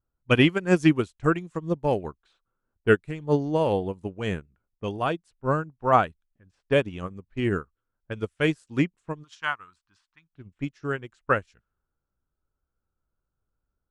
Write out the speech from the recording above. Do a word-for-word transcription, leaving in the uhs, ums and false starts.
But even as he was turning from the bulwarks, there came a lull of the wind. The lights burned bright and steady on the pier, and the face leaped from the shadows, distinct in feature and expression.